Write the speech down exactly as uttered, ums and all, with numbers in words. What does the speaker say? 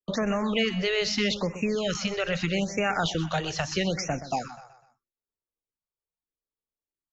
Otro nombre debe ser escogido haciendo referencia a su localización exacta.